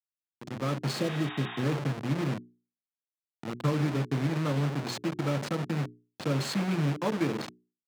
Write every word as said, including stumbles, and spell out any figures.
About the subject of broken beauty, I told you that the reason I wanted to speak about something so seemingly obvious